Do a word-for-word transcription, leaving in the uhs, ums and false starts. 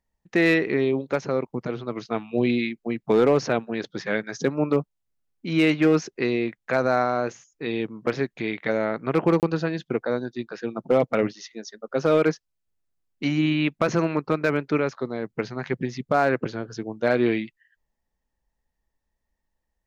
Eh, un cazador como tal es una persona muy, muy poderosa, muy especial en este mundo. Y ellos, eh, cada, eh, me parece que cada, no recuerdo cuántos años, pero cada año tienen que hacer una prueba para ver si siguen siendo cazadores. Y pasan un montón de aventuras con el personaje principal, el personaje secundario y